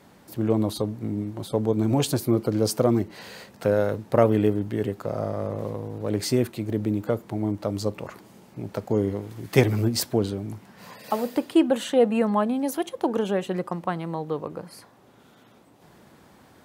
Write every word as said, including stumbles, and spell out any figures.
миллионов свободной мощности, но это для страны. Это правый и левый берег, а в Алексеевке и Гребенниках, по-моему, там затор. Ну, такой термин используемый. А вот такие большие объемы, они не звучат угрожающе для компании «Молдова Газ»?